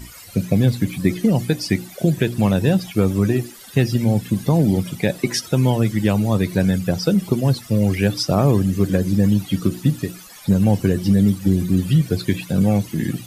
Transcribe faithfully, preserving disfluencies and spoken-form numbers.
je comprends bien ce que tu décris. En fait, c'est complètement l'inverse. Tu vas voler quasiment tout le temps, ou en tout cas extrêmement régulièrement avec la même personne. Comment est-ce qu'on gère ça au niveau de la dynamique du cockpit et finalement un peu la dynamique de, de vie, parce que finalement tu